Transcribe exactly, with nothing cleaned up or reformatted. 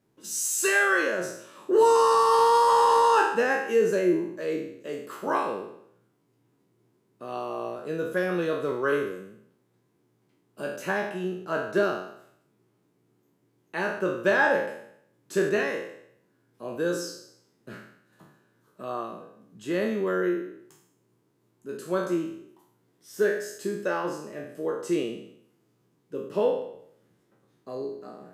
serious. What? That is a, a, a crow uh, in the family of the raven attacking a dove at the Vatican today on this uh, January the twenty-sixth, two thousand fourteen. The Pope uh,